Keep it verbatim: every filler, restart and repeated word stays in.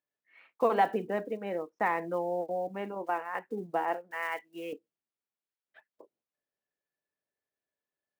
Con la pinto de primero, o sea, no me lo van a tumbar nadie.